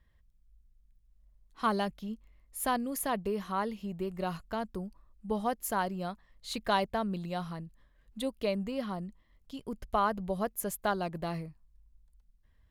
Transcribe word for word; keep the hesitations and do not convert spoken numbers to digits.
ਹਾਲਾਂਕਿ ਸਾਨੂੰ ਸਾਡੇ ਹਾਲ ਹੀ ਦੇ ਗ੍ਰਾਹਕਾਂ ਤੋਂ ਬਹੁਤ ਸਾਰੀਆਂ ਸ਼ਿਕਾਇਤਾਂ ਮਿਲੀਆਂ ਹਨ ਜੋ ਕਹਿੰਦੇ ਹਨ ਕੀ ਉਤਪਾਦ ਬਹੁਤ ਸਸਤਾ ਲੱਗਦਾ ਹੈ।